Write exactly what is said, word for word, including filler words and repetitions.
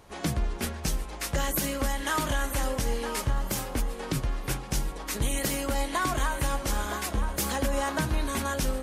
Kazi wena uranza uwe Niri wena uranza ma Kalu ya na mina nalu